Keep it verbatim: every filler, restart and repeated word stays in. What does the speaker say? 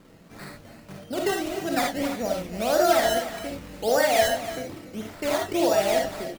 No domingo, nas regiões noroeste, oeste e centro-oeste,